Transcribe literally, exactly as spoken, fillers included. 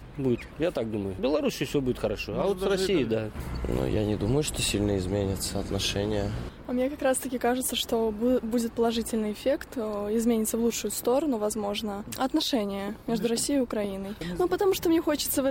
будет, я так думаю. В Беларуси все будет хорошо, а вот в России, да. Ну, я не думаю, что сильно изменятся отношения. А мне как раз-таки кажется, что будет положительный эффект, изменится в лучшую сторону, возможно, отношения между Россией и Украиной. Ну, потому что мне хочется в